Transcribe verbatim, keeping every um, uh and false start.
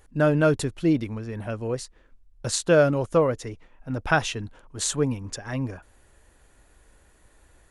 No note of pleading was in her voice. A stern authority, and the passion was swinging to anger.